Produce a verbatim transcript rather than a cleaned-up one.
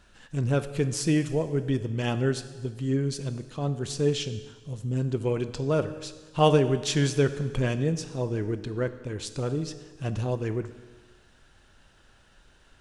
and have conceived what would be the manners, the views, and the conversation of men devoted to letters, how they would choose their companions, how they would direct their studies, and how they would